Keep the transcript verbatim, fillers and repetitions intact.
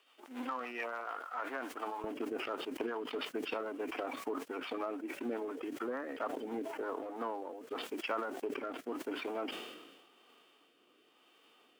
Noi avem până în momentul de față trei autospeciale de transport personal victime multiple. A primit o nouă autospecială de transport personal